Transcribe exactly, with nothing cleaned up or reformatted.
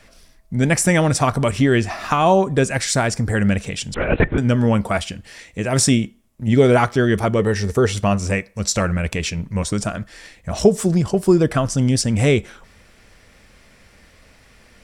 The next thing I want to talk about here is how does exercise compare to medications, right? That's like the number one question. Is obviously you go to the doctor, you have high blood pressure, the first response is, hey, let's start a medication most of the time. You know, hopefully, hopefully they're counseling you saying, hey,